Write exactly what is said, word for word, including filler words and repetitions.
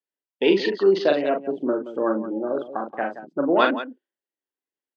basically setting up this merch store and doing all this podcast. Number one,